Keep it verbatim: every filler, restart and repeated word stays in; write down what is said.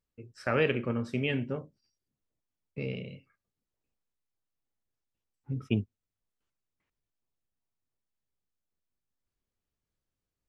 el saber, el conocimiento, eh, en fin.